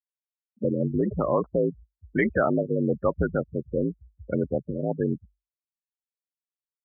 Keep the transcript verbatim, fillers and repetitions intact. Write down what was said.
Wenn ein Blinker ausfällt, blinkt der andere mit doppelter Frequenz, damit das Radar